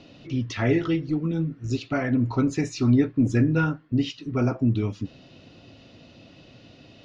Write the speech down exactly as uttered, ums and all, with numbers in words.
Die Teilregionen sich bei einem konzessionierten Sender nicht überlappen dürfen.